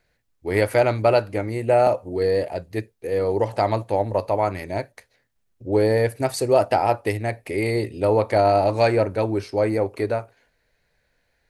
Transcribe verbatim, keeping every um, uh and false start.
وهي فعلا بلد جميلة، وأديت آه، ورحت عملت عمرة طبعا هناك. وفي نفس الوقت قعدت هناك ايه اللي هو كغير جو شوية وكده.